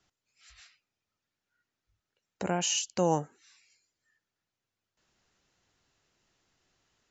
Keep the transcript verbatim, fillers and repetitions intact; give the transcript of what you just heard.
про что